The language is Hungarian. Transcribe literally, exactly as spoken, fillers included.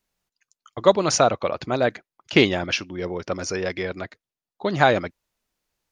A gabonaszárak alatt meleg, kényelmes udúja volt a mezeiegérnek, konyhája meg